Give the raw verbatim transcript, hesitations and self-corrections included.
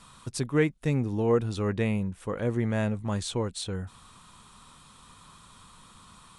It's a great thing the Lord has ordained for every man of my sort, sir.